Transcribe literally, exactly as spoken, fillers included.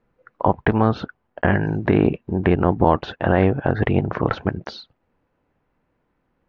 Optimus and the Dinobots arrive as reinforcements.